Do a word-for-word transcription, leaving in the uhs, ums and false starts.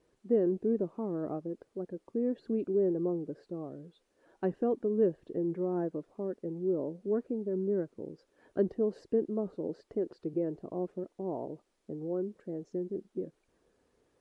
Then, through the horror of it, like a clear sweet wind among the stars, I felt the lift and drive of heart and will Working their miracles, until Spent muscles tensed again to offer all In one transcendent gift.